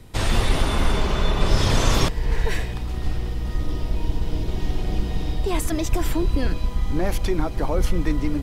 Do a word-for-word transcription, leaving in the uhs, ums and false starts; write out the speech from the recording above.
Wie hast du mich gefunden? Neftin hat geholfen, den Dimensionen